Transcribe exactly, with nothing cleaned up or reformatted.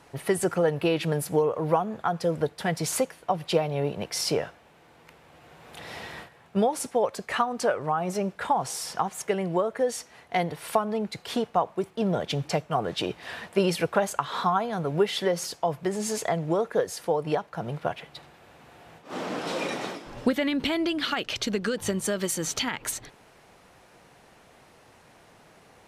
The physical engagements will run until the twenty-sixth of January next year. More support to counter rising costs, upskilling workers and funding to keep up with emerging technology. These requests are high on the wish list of businesses and workers for the upcoming budget. With an impending hike to the goods and services tax,